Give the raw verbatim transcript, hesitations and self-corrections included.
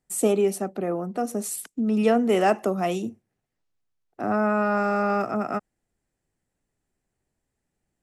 serio esa pregunta, o sea, es un millón de datos ahí. Ah, ah, ah.